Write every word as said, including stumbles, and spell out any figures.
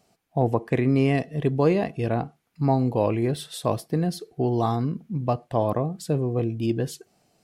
O vakarinėje riboje yra Mongolijos sostinės Ulan Batoro savivaldybės